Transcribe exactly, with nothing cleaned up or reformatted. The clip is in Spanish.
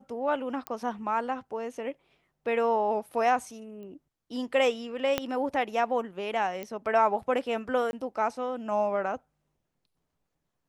tuvo algunas cosas malas, puede ser, pero fue así increíble y me gustaría volver a eso. Pero a vos, por ejemplo, en tu caso, no, ¿verdad?